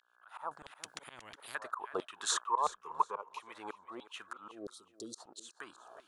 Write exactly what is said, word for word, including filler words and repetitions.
have no power adequately to describe them without committing a breach of the laws of decent speech.